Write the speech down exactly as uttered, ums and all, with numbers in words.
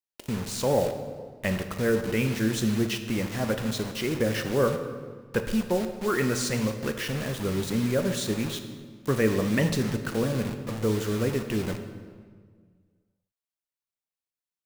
King Saul, and declared the dangers in which the inhabitants of Jabesh were, the people were in the same affliction as those in the other cities, for they lamented the calamity of those related to them.